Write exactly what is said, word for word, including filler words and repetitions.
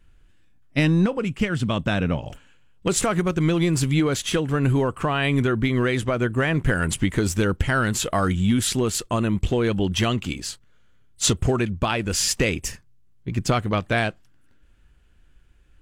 And nobody cares about that at all. Let's talk about the millions of U S children who are crying they're being raised by their grandparents because their parents are useless, unemployable junkies supported by the state. We could talk about that.